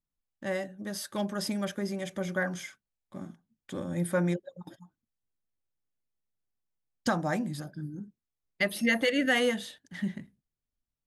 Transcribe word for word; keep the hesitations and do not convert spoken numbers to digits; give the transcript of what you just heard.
É, ver se compro assim umas coisinhas para jogarmos com- tô- em família. Também, exatamente. É preciso é ter ideias.